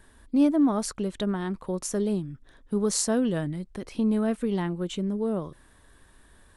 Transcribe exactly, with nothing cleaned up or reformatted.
Near the mosque lived a man called Salim, who was so learned that he knew every language in the world.